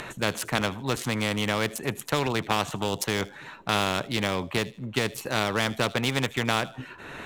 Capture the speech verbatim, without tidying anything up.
that's kind of listening in, you know, it's it's totally possible to, uh, you know, get get uh, ramped up, and even if you're not